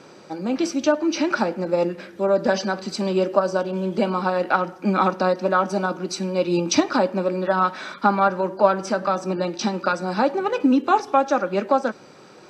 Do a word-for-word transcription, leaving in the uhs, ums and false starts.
Մենք այս վիճակում չենք հայտնվել, որ Դաշնակցությունը երկու հազար ինին դեմ արտահայտվել արձանագրություններին, չենք հայտնվել նրա համար, որ կոալիցիա կազմել ենք, չենք կազմել, հայտնվել ենք մի պարզ պատճառով երկու հազար